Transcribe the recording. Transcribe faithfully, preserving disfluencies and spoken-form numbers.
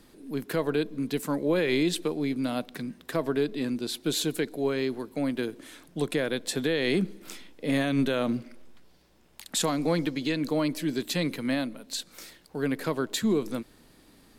We've covered it in different ways, but we've not con- covered it in the specific way we're going to look at it today. And um, so I'm going to begin going through the Ten Commandments. We're going to cover two of them.